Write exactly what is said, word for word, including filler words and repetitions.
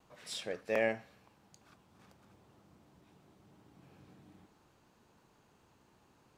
It's right there.